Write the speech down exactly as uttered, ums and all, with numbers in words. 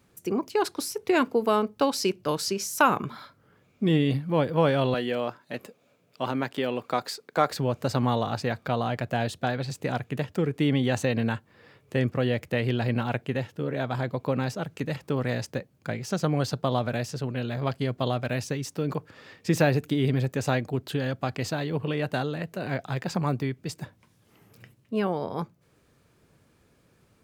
Mutta joskus se työnkuva on tosi, tosi sama. Niin, voi, voi olla joo. Että oonhan mäkin ollut kaksi, kaksi vuotta samalla asiakkaalla aika täyspäiväisesti arkkitehtuuritiimin jäsenenä. Tein projekteihin lähinnä arkkitehtuuria ja vähän kokonaisarkkitehtuuria ja sitten kaikissa samoissa palavereissa, suunnilleen vakiopalavereissa istuin kuin sisäisetkin ihmiset ja sain kutsuja jopa kesäjuhliin ja tälleen, että aika samantyyppistä. Joo.